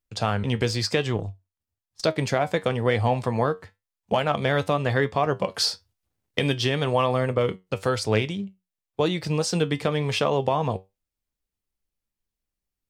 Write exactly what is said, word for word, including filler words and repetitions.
time in your busy schedule. Stuck in traffic on your way home from work? Why not marathon the Harry Potter books? In the gym and want to learn about the First Lady? Well, you can listen to Becoming Michelle Obama.